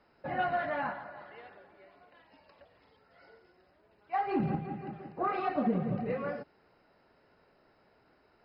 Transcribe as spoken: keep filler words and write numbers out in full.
क्या जी? कौन है ये तो?